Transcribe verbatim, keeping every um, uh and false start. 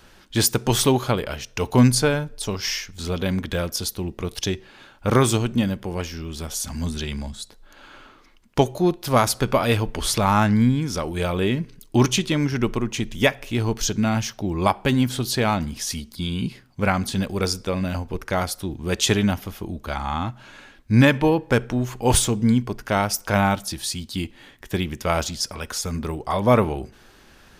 že jste poslouchali až do konce, což vzhledem k délce Stolu pro tři rozhodně nepovažuji za samozřejmost. Pokud vás Pepa a jeho poslání zaujali, určitě můžu doporučit jak jeho přednášku Lapeni v sociálních sítích v rámci neurazitelného podcastu Večery na F F U K, nebo Pepův osobní podcast Kanárci v síti, který vytváří s Alexandrou Alvarovou.